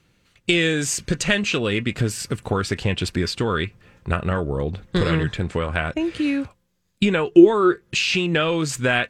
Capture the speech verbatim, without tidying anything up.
is potentially, because, of course, it can't just be a story, not in our world. Put mm-hmm. on your tinfoil hat. Thank you. You know, or she knows that